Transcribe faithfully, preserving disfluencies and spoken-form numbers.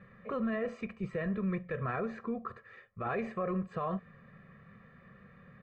regelmäßig die Sendung mit der Maus guckt, weiß, warum Zahn